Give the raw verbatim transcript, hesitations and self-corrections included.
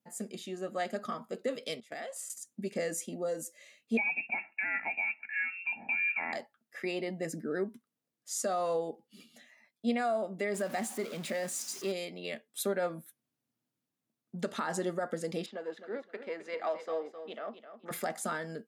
some issues of like a conflict of interest because he was, he created this group. So, you know, there's a vested interest in, you know, sort of the positive representation of this group because it also, you know, reflects on